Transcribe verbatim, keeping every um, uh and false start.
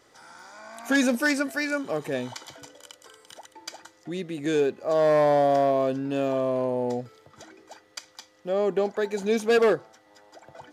Freeze him, freeze him, freeze him. Okay. We be good. Oh, no. No, don't break his newspaper.